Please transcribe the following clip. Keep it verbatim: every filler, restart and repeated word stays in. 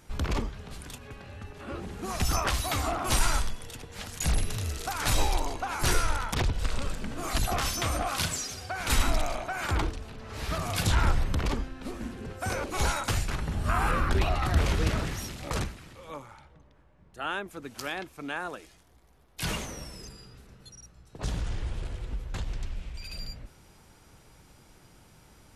Time for the grand finale.